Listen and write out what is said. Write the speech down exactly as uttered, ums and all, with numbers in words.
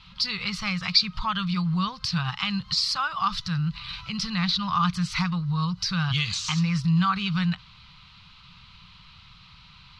to S A is actually part of your world tour, and so often international artists have a world tour, yes, and there's not even